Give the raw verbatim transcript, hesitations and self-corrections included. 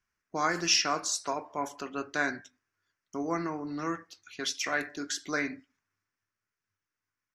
Why the shots stop after the tenth? No one on earth has tried to explain.